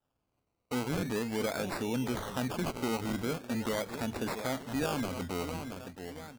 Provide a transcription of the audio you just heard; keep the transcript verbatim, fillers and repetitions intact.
Uribe wurde als Sohn des Francisco Uribe und der Franziska Viana geboren.